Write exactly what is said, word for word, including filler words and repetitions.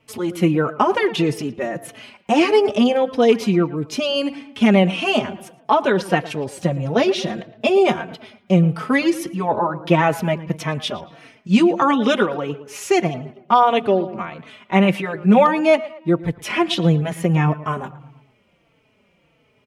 to your other juicy bits, adding anal play to your routine can enhance other sexual stimulation and increase your orgasmic potential. You are literally sitting on a gold mine, and if you're ignoring it, you're potentially missing out on a